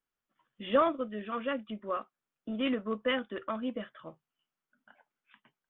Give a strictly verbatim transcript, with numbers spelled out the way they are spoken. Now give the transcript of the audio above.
Gendre de Jean-Jacques Dubois, il est le beau-père de Henri Bertrand.